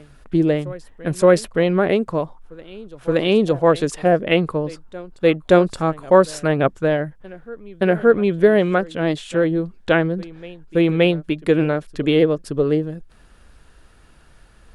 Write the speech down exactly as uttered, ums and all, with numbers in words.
be lame, and so I sprained my ankle. For the angel horses have ankles. They don't talk horse slang up there. And it hurt me very much, I assure you, Diamond, though you mayn't be good enough to be able to believe it.